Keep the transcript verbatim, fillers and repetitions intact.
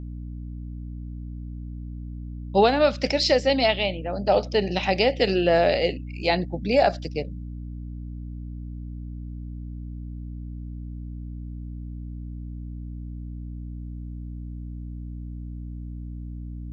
هو انا ما بفتكرش اسامي اغاني، لو انت قلت الحاجات ال ال- يعني كوبليه افتكر.